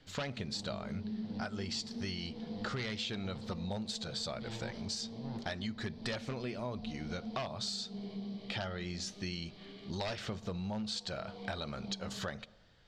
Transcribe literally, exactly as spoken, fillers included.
Frankenstein, at least the creation of the monster side of things, and you could definitely argue that Us carries the life of the monster element of Frank.